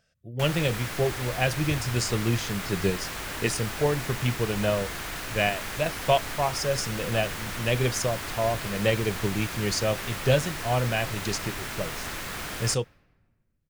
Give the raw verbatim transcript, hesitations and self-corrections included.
One thing that before, as we get into the solution to this, it's important for people to know that that thought process and, and that negative self-talk and the negative belief in yourself, it doesn't automatically just get replaced. And so